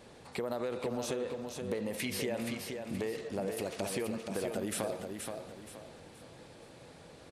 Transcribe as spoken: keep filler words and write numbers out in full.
que van a ver cómo se benefician de la deflactación de la tarifa